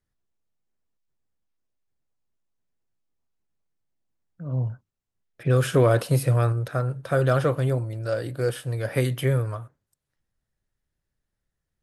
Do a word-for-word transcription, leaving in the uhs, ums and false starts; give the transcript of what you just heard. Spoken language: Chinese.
哦，披头士我还挺喜欢他，他有两首很有名的，一个是那个《Hey Jude》嘛，